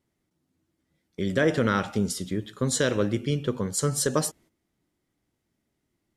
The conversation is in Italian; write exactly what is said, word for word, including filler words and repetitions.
Il Dayton Art Institute conserva il dipinto con "San Sebastiano".